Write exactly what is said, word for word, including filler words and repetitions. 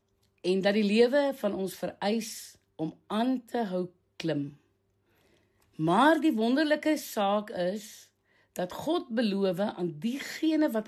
en dat die lewe van ons vereis om aan te hou klim. Maar die wonderlike saak is, dat God beloof aan diegene wat